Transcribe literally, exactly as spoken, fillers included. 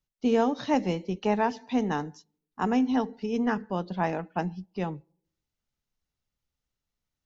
Diolch hefyd i Gerallt Pennant am ein helpu i nabod rhai o'r planhigion